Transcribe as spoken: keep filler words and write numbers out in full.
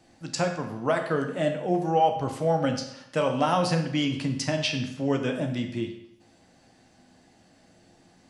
The type of record and overall performance that allows him to be in contention for the M V P.